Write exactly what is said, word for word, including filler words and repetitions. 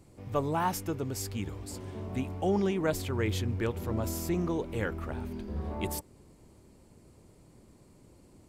The last of the Mosquitoes, the only restoration built from a single aircraft. It's